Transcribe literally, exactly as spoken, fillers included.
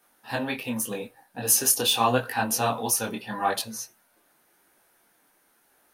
Henry Kingsley and his sister Charlotte Cantor also became writers.